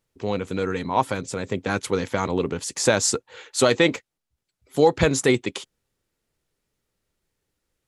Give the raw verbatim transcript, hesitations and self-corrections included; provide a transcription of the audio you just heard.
point of the Notre Dame offense. And I think that's where they found a little bit of success. So I think for Penn State, the key